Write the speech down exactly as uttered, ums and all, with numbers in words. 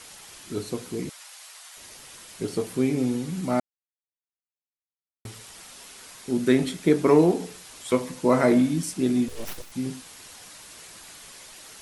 Eu só fui. Eu só fui uma... O dente quebrou, só ficou a raiz e ele...